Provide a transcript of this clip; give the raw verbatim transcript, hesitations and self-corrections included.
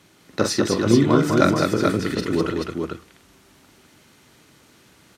das jedoch niemals ganz veröffentlicht wurde.